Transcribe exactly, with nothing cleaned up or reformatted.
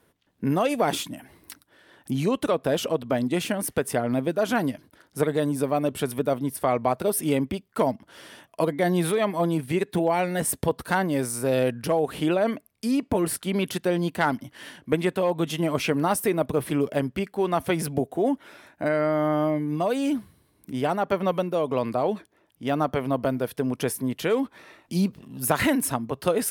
No i właśnie, jutro też odbędzie się specjalne wydarzenie zorganizowane przez wydawnictwo Albatros i Empik kropka com. Organizują oni wirtualne spotkanie z Joe Hillem i polskimi czytelnikami. Będzie to o godzinie osiemnastej na profilu Empiku na Facebooku. No i ja na pewno będę oglądał. Ja na pewno będę w tym uczestniczył i zachęcam, bo to jest